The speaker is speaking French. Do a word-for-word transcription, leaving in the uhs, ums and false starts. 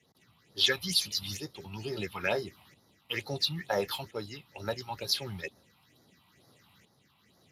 Jadis utilisée pour nourrir les volailles, elle continue à être employée en alimentation humaine.